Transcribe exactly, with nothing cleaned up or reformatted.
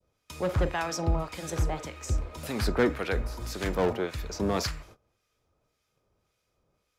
with the Bowers and Wilkins aesthetics. I think it's a great project to be involved with. It's a nice